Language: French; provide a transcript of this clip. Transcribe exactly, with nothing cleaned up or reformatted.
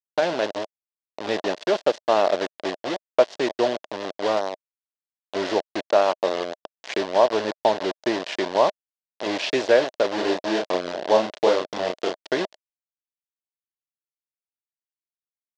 Manu. Mais bien sûr, ça sera avec plaisir. Passez donc me voir deux jours plus tard euh, chez moi. Venez prendre le thé chez moi. Et chez elle, ça voulait dire euh, cent douze Monter Street.